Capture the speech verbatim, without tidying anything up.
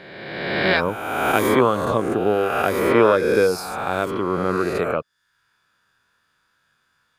You know, I feel uncomfortable. I feel like this. I have to remember to take out